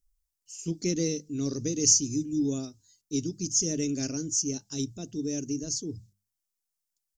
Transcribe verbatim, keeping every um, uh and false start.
Zuk ere norbere zigilua edukitzearen garrantzia aipatu behar didazu?